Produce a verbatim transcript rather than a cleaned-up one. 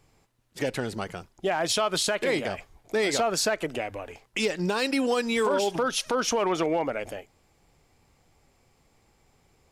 He's got to turn his mic on. Yeah, I saw the second there you guy. Go. There you I go. saw the second guy, buddy. Yeah, ninety-one-year-old. First, first, first one was a woman, I think.